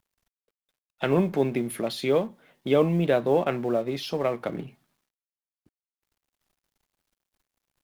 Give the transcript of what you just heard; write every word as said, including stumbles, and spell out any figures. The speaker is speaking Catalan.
En un punt d'inflació hi ha un mirador en voladís sobre el camí.